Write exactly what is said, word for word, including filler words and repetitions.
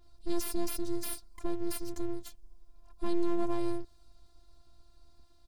Yes, yes it is. Prognosis garbage. I know what I am.